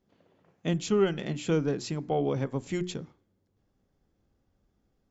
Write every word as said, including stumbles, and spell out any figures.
and children ensure that Singapore will have a future